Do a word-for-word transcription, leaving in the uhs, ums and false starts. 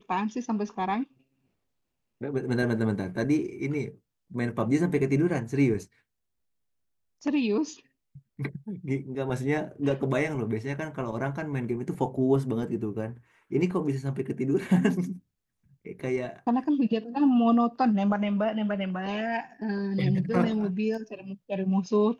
apaan sih sampai sekarang? Bentar, bentar, bentar. Tadi ini main P U B G sampai ketiduran, serius? Serius? Nggak, maksudnya nggak kebayang loh. Biasanya kan kalau orang kan main game itu fokus banget gitu kan. Ini kok bisa sampai ketiduran? Kayak Karena kan kegiatannya monoton, nembak-nembak, nembak-nembak, eh, naik mobil, naik mobil, cari, cari musuh,